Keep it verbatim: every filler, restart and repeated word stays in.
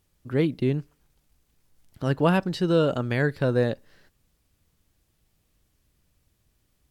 great, dude. Like, what happened to the America that